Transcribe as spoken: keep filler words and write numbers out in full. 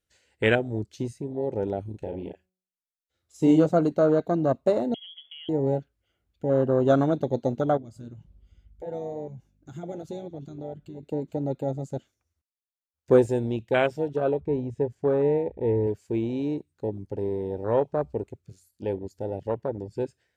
Era muchísimo relajo que había. Sí, yo salí todavía cuando apenas iba a llover, pero ya no me tocó tanto el aguacero. Pero, ajá, bueno, sígueme contando a ver qué, qué, qué onda, qué vas a hacer. Pues en mi caso ya lo que hice fue, eh, fui, compré ropa porque pues le gusta la ropa, entonces